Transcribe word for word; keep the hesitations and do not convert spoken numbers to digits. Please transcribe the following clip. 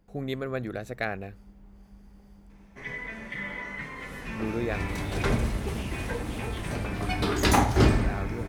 พรุ่งนี้มันวันอยู่ราชการนะรู้หรือยังดาวด้วย